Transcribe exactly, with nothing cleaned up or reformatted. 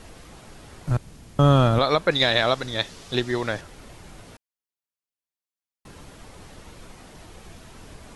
เออแล้วแล้วเป็นไงฮะแล้วเป็นไงรีวิวหน่อย